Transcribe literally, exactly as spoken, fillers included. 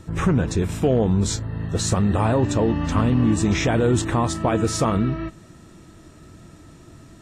primitive forms. The sundial told time using shadows cast by the sun.